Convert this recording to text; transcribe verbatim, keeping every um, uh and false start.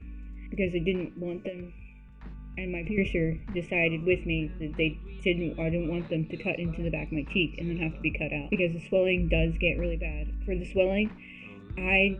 because I didn't want them, and my piercer decided with me that they didn't, I didn't want them to cut into the back of my cheek and then have to be cut out, because the swelling does get really bad. For the swelling, I